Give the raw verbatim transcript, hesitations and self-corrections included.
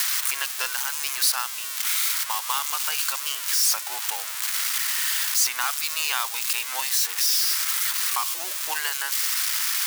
pinagdalahan ninyo sa amin, mamamatay kami sa gutom. Sinabi ni Yahweh kay Moises, pauulanan